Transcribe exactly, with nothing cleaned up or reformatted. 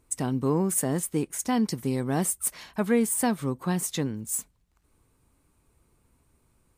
Istanbul says the extent of the arrests have raised several questions.